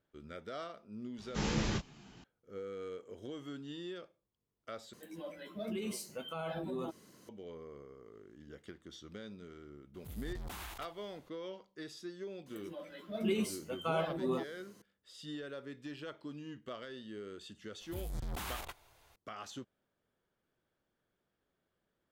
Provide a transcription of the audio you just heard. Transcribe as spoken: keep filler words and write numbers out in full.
Nada, nous allons euh, revenir à ce... Please record your... Euh, il y a quelques semaines, euh, donc. Mais avant encore, essayons de, de, de voir avec elle si elle avait déjà connu pareille euh, situation, par, par ce